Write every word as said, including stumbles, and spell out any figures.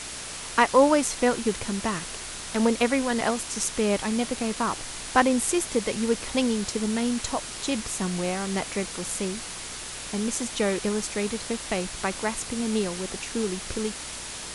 I always felt you'd come back, and when everyone else despaired, I never gave up, but insisted that you were clinging to the main-top jib somewhere on that dreadful sea. And Missus Joe illustrated her faith by grasping a meal with a truly pilly